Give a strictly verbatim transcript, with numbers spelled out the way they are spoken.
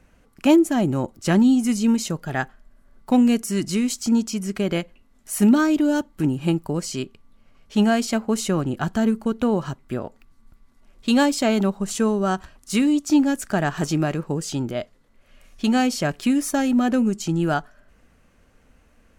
現在のジャニーズ事務所から今月じゅうしちにち付でスマイルアップに変更し、被害者補償に当たることを発表。被害者への補償はじゅういちがつから始まる方針で、被害者救済窓口には